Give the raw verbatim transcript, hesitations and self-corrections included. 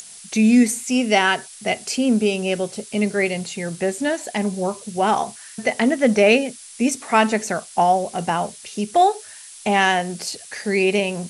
do you see that that team being able to integrate into your business and work well? At the end of the day, these projects are all about people and creating